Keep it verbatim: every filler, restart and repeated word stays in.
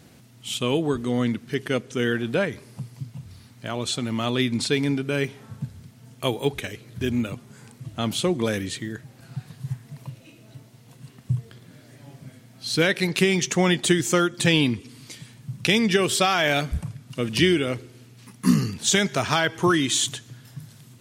So we're going to pick up there today. Allison, am I leading singing today? Oh, okay. Didn't know. I'm so glad he's here. Second Kings twenty-two thirteen. King Josiah of Judah sent the high priest